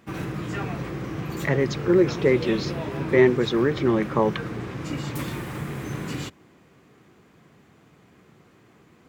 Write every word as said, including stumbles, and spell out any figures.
At its early stages, the band was originally called